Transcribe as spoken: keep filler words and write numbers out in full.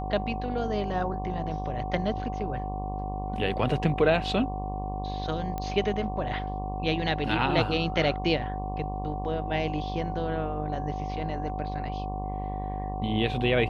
capítulo de la última temporada. Está en Netflix igual. ¿Y hay cuántas temporadas son? Son siete temporadas. Y hay una película ah. que es interactiva, que tú puedes, vas eligiendo las decisiones del personaje. ¿Y eso te lleva